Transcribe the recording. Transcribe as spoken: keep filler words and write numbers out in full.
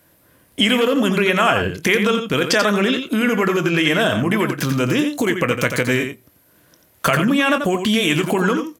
இருவரும் இன்றைய நாள் தேர்தல் பிரச்சாரங்களில் ஈடுபடுவதில்லை என முடிவெடுத்திருந்தது குறிப்பிடத்தக்கது. கடுமையான போட்டியை எதிர்கொள்ளும்